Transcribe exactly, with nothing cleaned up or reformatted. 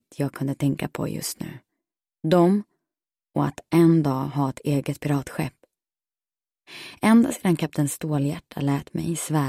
jag kunde tänka på just nu. De och att en dag ha ett eget piratskepp. Ända sedan kapten Stålhjärta lät mig svära